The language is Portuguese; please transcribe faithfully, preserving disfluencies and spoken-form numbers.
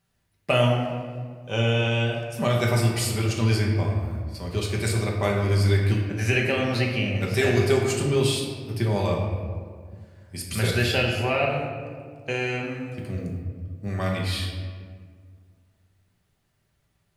Pão. Uh, Não é até fácil de perceber os que não dizem pão. São aqueles que até se atrapalham a dizer aquilo. A dizer aquela musiquinha. Até, o, até o costume eles atiram ao lado. Mas deixar voar. Um... Tipo um, um manis.